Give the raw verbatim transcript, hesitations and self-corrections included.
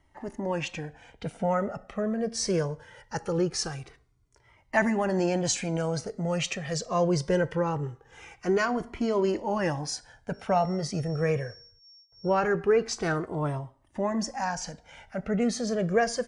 with moisture to form a permanent seal at the leak site. Everyone in the industry knows that moisture has always been a problem, and now with P O E oils, the problem is even greater. Water breaks down oil, forms acid, and produces an aggressive